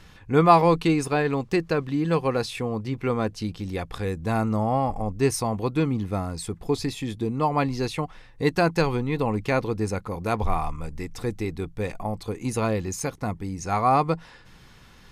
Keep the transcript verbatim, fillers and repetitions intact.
Le Maroc et Israël ont établi leurs relations diplomatiques il y a près d'un an, en décembre deux mille vingt. Ce processus de normalisation est intervenu dans le cadre des accords d'Abraham, des traités de paix entre Israël et certains pays arabes.